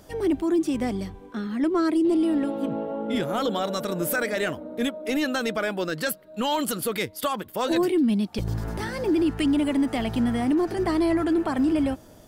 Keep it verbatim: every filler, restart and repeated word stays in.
ഞാൻ മനഃപൂർവ്വം ചെയ്തല്ല, ആള് മാറിയെന്നല്ലേ ഉള്ളൂ. ഈ ആള് മാറുന്ന അത്ര നിസ്സാര കാര്യമാണോ? ഇനി ഇനി എന്താ നീ പറയാൻ പോകുന്നത്? Just nonsense. Okay, stop it, forget. ഒരു മിനിറ്റ്, താൻ എന്തിനാ ഇപ്പൊ ഇങ്ങനെ കിടന്ന് തിളയ്ക്കുന്നത്? അതിന് മാത്രം താൻ അയാളോടൊന്നും പറഞ്ഞില്ലല്ലോ.